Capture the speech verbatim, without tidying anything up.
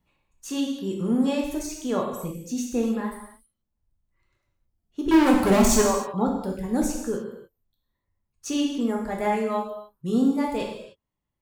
地域運営組織を設置しています。日々の暮らしをもっと楽しく、地域の課題をみんなで